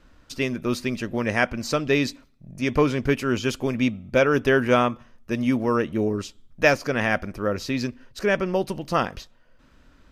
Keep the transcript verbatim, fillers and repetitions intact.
understand that those things are going to happen. Some days, the opposing pitcher is just going to be better at their job than you were at yours. That's going to happen throughout a season. It's going to happen multiple times.